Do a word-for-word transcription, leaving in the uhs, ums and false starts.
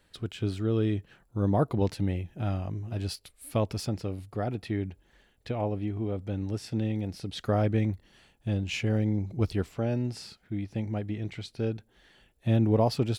which is really remarkable to me. Um, I just felt a sense of gratitude to all of you who have been listening and subscribing and sharing with your friends who you think might be interested, and would also just